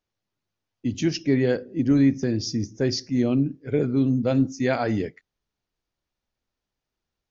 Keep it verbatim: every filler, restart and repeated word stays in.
Itsuskeria iruditzen zitzaizkion erredundantzia haiek.